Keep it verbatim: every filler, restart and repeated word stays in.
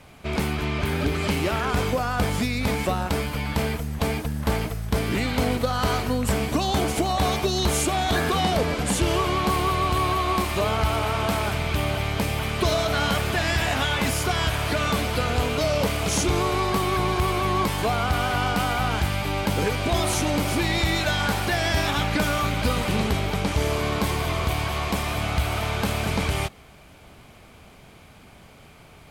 Porque água viva inunda-nos com fogo santo. Chuva, toda a terra está cantando. Chuva, eu posso ouvir a terra cantando.